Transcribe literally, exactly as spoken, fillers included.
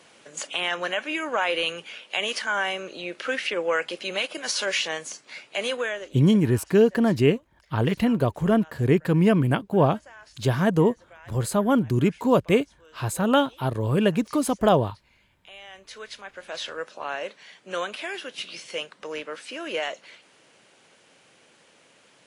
And whenever you're writing, anytime you proof your work, if you make an assertion anywhere that ᱤᱧᱤᱧ ᱨᱟᱹᱥᱠᱟᱹ ᱟᱠᱟᱱᱟ ᱡᱮ ᱟᱞᱮ ᱴᱷᱮᱱ ᱜᱟᱹᱠᱷᱩᱲᱟᱱ ᱠᱷᱟᱹᱨᱟᱹᱭ ᱠᱟᱹᱢᱤᱭᱟᱹ ᱢᱮᱱᱟᱜ ᱠᱚᱣᱟ ᱡᱟᱦᱟᱸᱭ ᱫᱚ ᱵᱷᱚᱨᱥᱟᱣᱟᱱ ᱫᱩᱨᱤᱵ ᱠᱚ ᱟᱛᱮ ᱦᱟᱥᱟᱞᱟ ᱟᱨ ᱨᱚᱦᱚᱭ ᱞᱟᱹᱜᱤᱫ ᱠᱚ ᱥᱟᱯᱲᱟᱣᱟ. And to which my professor replied, no one cares what you think, believe, or feel yet.